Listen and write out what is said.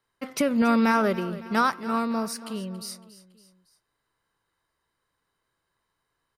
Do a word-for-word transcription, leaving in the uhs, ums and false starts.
Active normality, not normal schemes.